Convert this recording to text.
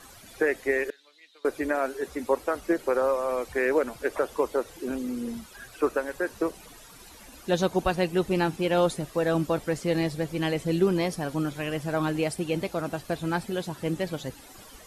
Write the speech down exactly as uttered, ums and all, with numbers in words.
sé que el movimiento vecinal es importante para que, bueno, estas cosas mmm, surtan efecto. Los ocupas del club financiero se fueron por presiones vecinales el lunes. Algunos regresaron al día siguiente con otras personas y los agentes los echaron.